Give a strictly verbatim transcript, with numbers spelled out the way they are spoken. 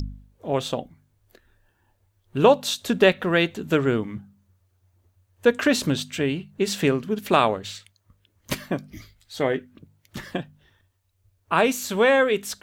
or song. Lots to decorate the room. The Christmas tree is filled with flowers. Sorry. I swear it's